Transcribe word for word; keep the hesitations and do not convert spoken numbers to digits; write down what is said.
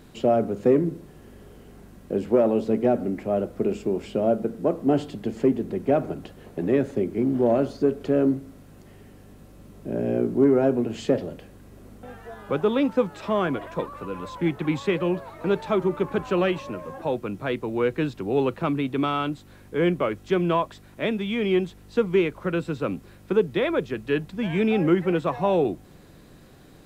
side with them, as well as the government tried to put us offside. But what must have defeated the government in their thinking was that um, uh, we were able to settle it. But the length of time it took for the dispute to be settled and the total capitulation of the pulp and paper workers to all the company demands earned both Jim Knox and the unions severe criticism for the damage it did to the union movement as a whole.